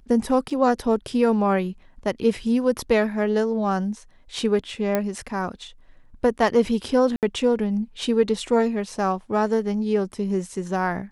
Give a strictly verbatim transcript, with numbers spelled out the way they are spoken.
Then Tokiwa told Kiyomori that if he would spare her little ones, she would share his couch, but that if he killed her children, she would destroy herself rather than yield to his desire.